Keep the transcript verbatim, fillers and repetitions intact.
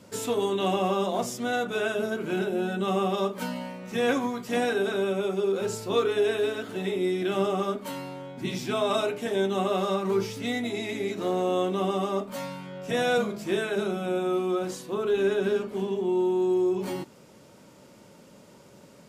Sona asme bervena tev tev estore khira dijar kenar roştini dana tev tev estore